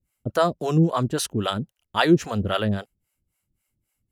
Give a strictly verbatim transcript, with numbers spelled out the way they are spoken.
आतां अंदू आमच्या स्कुलांत आयुश मंत्रालयान